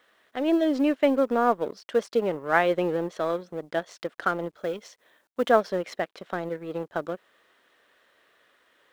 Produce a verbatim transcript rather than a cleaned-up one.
I mean those newfangled novels, twisting and writhing themselves in the dust of commonplace, which also expect to find a reading public.